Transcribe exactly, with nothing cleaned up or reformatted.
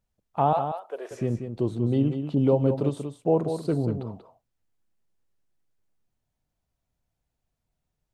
a trescientos mil kilómetros por segundo.